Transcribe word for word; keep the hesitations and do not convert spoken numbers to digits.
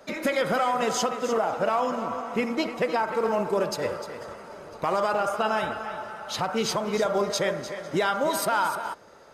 দিক থেকে ফেরাউনের শত্রুরা, ফেরাউন তিন দিক থেকে আক্রমণ করেছে, পালাবার রাস্তা নাই। সাথী সঙ্গীরা বলছেন, ইয়া মূসা